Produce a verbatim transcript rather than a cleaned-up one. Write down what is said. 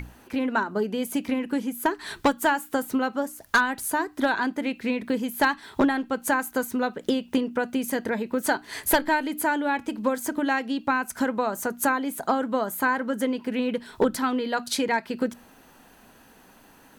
ऋणमा वैदेशिक ऋणको हिस्सा पचास दशमलव आठ सात र आन्तरिक ऋणको हिस्सा उनापचास दशमलव एक तीन प्रतिशत रहेको छ। सरकारले चालू आर्थिक वर्षको लागि पाँच खर्ब सत्तालिस अर्ब सार्वजनिक ऋण उठाउने लक्ष्य राखेको